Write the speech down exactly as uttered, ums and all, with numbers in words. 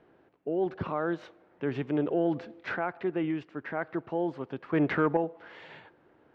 old cars. There's even an old tractor they used for tractor pulls with a twin turbo.